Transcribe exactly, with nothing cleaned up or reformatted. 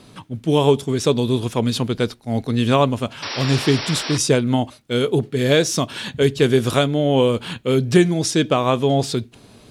On pourra retrouver ça dans d'autres formations, peut-être qu'on, qu'on y viendra, mais enfin, en effet, tout spécialement euh, O P S, euh, qui avait vraiment euh, euh, dénoncé par avance